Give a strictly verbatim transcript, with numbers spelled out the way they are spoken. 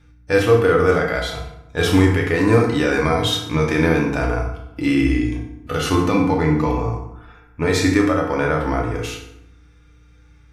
Es lo peor de la casa. Es muy pequeño y además no tiene ventana y resulta un poco incómodo. No hay sitio para poner armarios.